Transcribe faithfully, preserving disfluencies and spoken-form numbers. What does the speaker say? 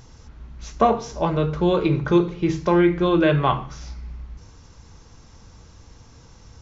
Stops on the tour include historical landmarks